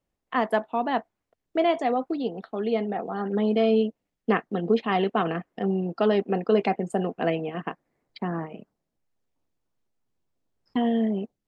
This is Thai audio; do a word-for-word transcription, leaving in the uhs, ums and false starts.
อาจจะเพราะแบบไม่แน่ใจว่าผู้หญิงเขาเรียนแบบว่าไม่ได้หนักเหมือนผู้ชายหรือเปล่านะอืมก็เลยมันก็เลยกลายเป็นสนุกอะไรอย่างเงี้ยค่ะใช่ใช่